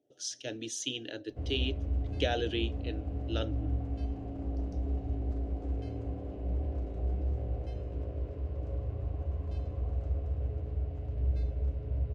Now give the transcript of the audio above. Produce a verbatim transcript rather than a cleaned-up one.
can be seen at the Tate Gallery in London.